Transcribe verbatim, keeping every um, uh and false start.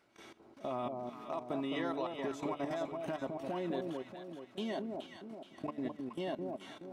uh, up in the air like this. I want to have it kind of pointed in, pointed in.